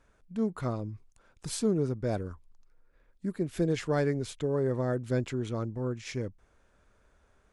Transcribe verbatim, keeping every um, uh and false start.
Do come. The sooner the better. You can finish writing the story of our adventures on board ship.